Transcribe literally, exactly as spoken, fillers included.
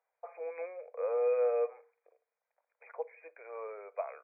son nom, euh, et quand tu sais que, ben,